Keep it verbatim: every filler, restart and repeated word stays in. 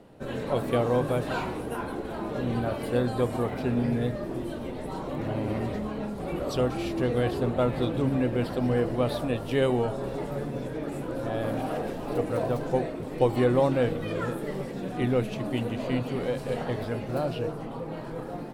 ofiarować na cel dobroczynny coś, z czego jestem bardzo dumny, bo jest to moje własne dzieło, co prawda po, powielone w ilości pięćdziesięciu egzemplarzy.